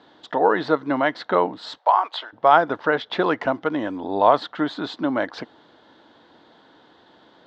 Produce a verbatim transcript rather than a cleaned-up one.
Stories of New Mexico, sponsored by the Fresh Chili Company in Las Cruces, New Mexico.